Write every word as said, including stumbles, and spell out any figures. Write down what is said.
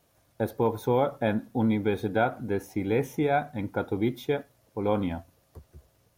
Es profesor en Universidad de Silesia en Katowice, Polonia.